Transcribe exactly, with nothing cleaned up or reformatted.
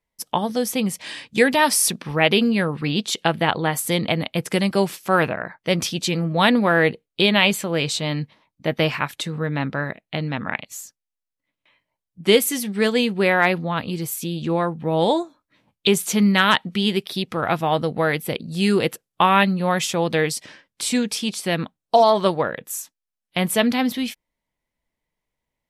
all those things. You're now spreading your reach of that lesson, and it's going to go further than teaching one word in isolation that they have to remember and memorize. This is really where I want you to see your role, is to not be the keeper of all the words, that you, it's on your shoulders to teach them all the words. And sometimes we